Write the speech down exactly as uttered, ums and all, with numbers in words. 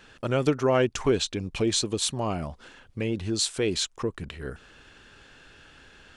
Another dry twist in place of a smile made his face crooked here.